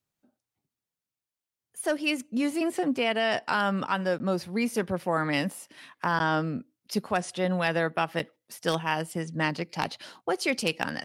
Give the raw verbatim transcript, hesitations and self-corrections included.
So he's using some data um, on the most recent performance um, to question whether Buffett still has his magic touch. What's your take on this?